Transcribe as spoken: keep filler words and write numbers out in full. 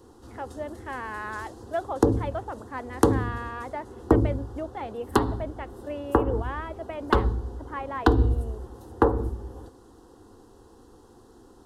ค่ะเพื่อนค่ะเรื่องของชุดไทยก็สำคัญนะคะจะจะเป็นยุคไหนดีคะจะเป็นจักรีหรือว่าจะเป็นแบบสะพายไหล่ดี